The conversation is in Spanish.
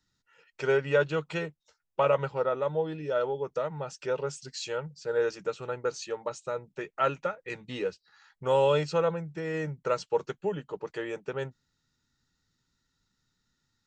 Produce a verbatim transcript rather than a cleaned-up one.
Creería yo que para mejorar la movilidad de Bogotá, más que restricción, se necesita es una inversión bastante alta en vías. No es solamente en transporte público, porque evidentemente